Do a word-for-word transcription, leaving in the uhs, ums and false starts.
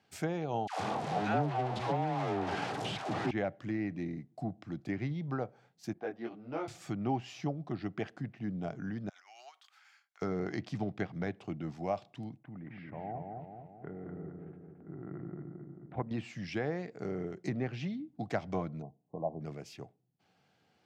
fait en, en inventant euh, ce que j'ai appelé des couples terribles, c'est-à-dire neuf notions que je percute l'une à, l'une à l'autre euh, et qui vont permettre de voir tous les champs. Euh, euh, premier sujet, euh, énergie ou carbone pour la rénovation?